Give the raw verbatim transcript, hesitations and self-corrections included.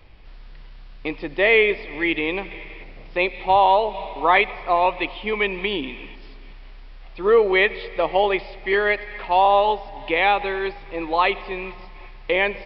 In today's reading, Saint Paul writes of the human means through which the Holy Spirit calls, gathers, enlightens, and